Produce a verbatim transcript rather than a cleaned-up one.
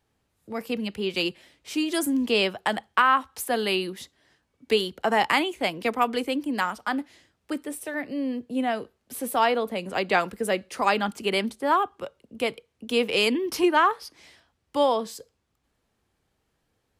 we're keeping it P G, she doesn't give an absolute beep about anything. You're probably thinking that. And with the certain, you know, societal things, I don't, because I try not to get into that, but get give in to that. But